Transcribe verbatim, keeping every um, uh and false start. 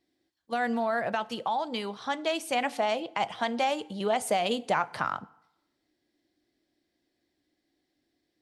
Learn more about the all-new Hyundai Santa Fe at Hyundai U S A dot com.